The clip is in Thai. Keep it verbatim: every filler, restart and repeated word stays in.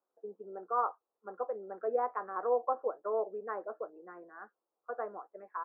จริงๆมันก็มันก็เป็นมันก็แยกกันนะโรคก็ส่วนโรควินัยก็ส่วนวินัยนะเข้าใจหมอใช่ไหมคะ